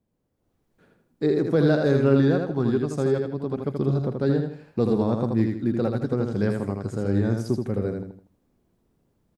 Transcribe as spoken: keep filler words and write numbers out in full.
Eh, pues la- en realidad, como yo no sabía cómo tomar capturas de pantalla, lo tomaba con mi- literalmente con el teléfono, que se veía súper demo.